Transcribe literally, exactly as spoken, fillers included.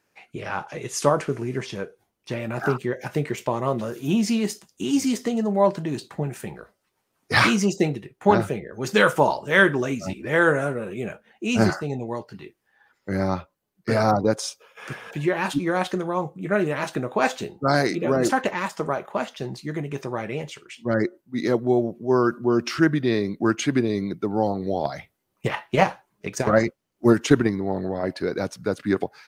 Yeah, it starts with leadership, Jay, and I yeah. think you're I think you're spot on. The easiest easiest thing in the world to do is point a finger. Yeah. Easiest thing to do. Point yeah. a finger. It was their fault. They're lazy. They're you know, easiest yeah. thing in the world to do. Yeah. But, yeah, that's but, but you're asking you're asking the wrong, you're not even asking a question. Right. You know, right. When you start to ask the right questions, you're going to get the right answers. Right. We yeah, well we're we're attributing we're attributing the wrong why. Yeah, yeah, exactly. Right. We're attributing the wrong why to it. That's that's beautiful.